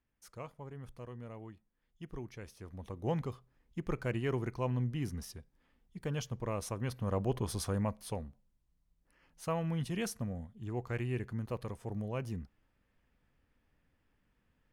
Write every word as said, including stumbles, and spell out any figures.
сках во время Второй мировой, и про участие в мотогонках, и про карьеру в рекламном бизнесе, и, конечно, про совместную работу со своим отцом. Самому интересному его карьере комментатора Формулы один